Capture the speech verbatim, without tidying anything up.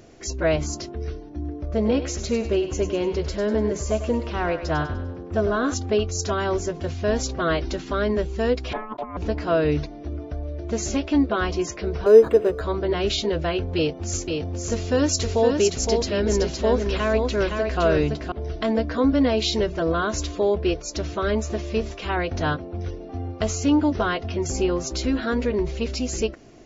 expressed. The next two beats again determine the second character. The last beat styles of the first byte define the third character of the code. The second byte is composed of a combination of eight bits. The first four bits determine the fourth character of the code, and the combination of the last four bits defines the fifth character. A single byte conceals two hundred fifty-six